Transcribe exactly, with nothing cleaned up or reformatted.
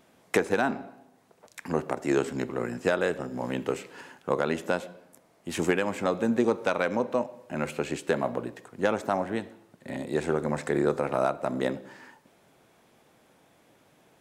Crecerán los partidos uniprovinciales, los movimientos localistas, y sufriremos un auténtico terremoto en nuestro sistema político. Ya lo estamos viendo, eh, y eso es lo que hemos querido trasladar también